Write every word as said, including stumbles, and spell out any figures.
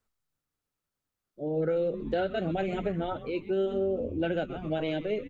और ज्यादातर हमारे यहाँ पे, हाँ, एक लड़का था हमारे यहाँ पे,